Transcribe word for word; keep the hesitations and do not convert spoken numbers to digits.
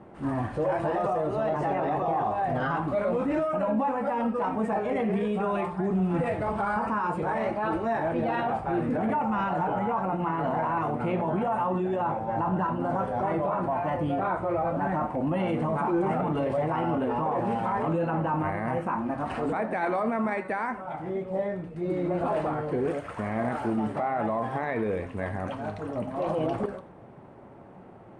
โซลาร์เซลล์โซลาร์เซลล์แล้วก็น้ำขนมไหว้พระจันทร์จากบริษัท เอส แอนด์ พี โดยคุณพัฒนาสิครับพี่ยอดพี่ยอดมาเหรอครับพี่ยอดกำลังมาเหรออ่าโอเคบอกพี่ยอดเอาเรือลำดำนะครับไปฝากบอกแกทีนะครับผมไม่โทรศัพท์ใช้หมดเลยใช้ไลน์หมดเลยก็เอาเรือลำดำมาใช้สั่งนะครับป้าจ๋าร้องทำไมจ๊ะมีเค็มมีข้าวปากถือนะคุณป้าร้องไห้เลยนะครับ